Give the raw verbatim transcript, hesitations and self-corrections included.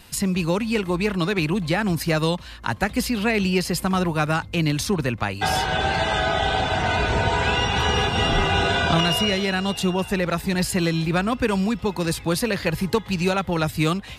en vigor y el gobierno de Beirut ya ha anunciado ataques israelíes esta madrugada en el sur del país. Aún así, ayer anoche hubo celebraciones en el Líbano, pero muy poco después el ejército pidió a la población